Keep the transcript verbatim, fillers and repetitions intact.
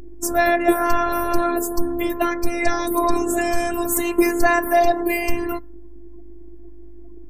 férias, e daqui a alguns anos, se quiser ter filho,